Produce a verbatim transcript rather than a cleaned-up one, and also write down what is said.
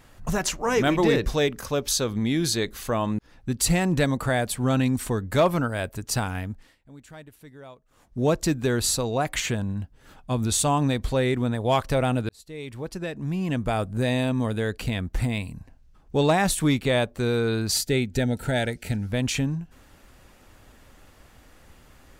Oh, that's right. Remember we, did. we played clips of music from the ten Democrats running for governor at the time, and we tried to figure out what did their selection of the song they played when they walked out onto the stage, what did that mean about them or their campaign? Well, last week at the state Democratic convention,